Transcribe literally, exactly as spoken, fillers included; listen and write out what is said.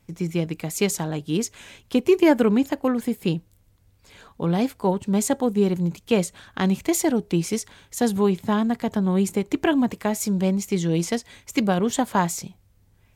της διαδικασίας αλλαγής και τι διαδρομή θα ακολουθηθεί. Ο Life Coach μέσα από διερευνητικές ανοιχτές ερωτήσεις σας βοηθά να κατανοήσετε τι πραγματικά συμβαίνει στη ζωή σας στην παρούσα φάση.